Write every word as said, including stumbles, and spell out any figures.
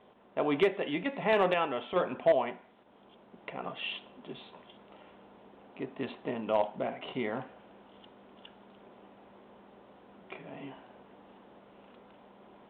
that we get the, you get the handle down to a certain point. Kind of sh just get this thinned off back here. Okay.